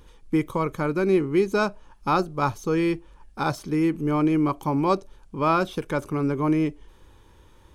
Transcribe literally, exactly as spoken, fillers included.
بیکار کردن ویزا از بحث‌های اصلی میان مقامات و شرکت کنندگان